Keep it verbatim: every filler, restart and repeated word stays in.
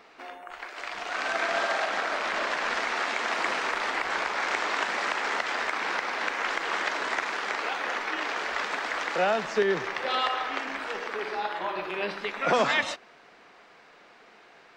Franzi. Ja, ich muss das auch gerade gerechtigt.